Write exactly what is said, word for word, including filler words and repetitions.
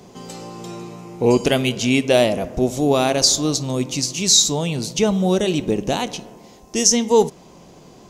Outra medida era povoar as suas noites de sonhos de amor à liberdade, desenvolver